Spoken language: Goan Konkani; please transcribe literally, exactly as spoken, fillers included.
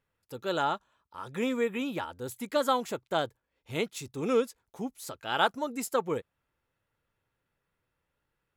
हस्तकला आगळींवेगळीं यादस्तिकां जावंक शकतात हें चिंतूनच खूब सकारात्मक दिसता पळय.